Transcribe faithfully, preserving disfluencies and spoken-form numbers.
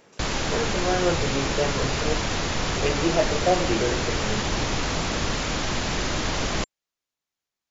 Once in a while to meet them also, when we have the time, they don't take me.